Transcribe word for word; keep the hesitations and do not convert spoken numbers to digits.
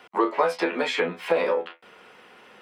Requested mission failed.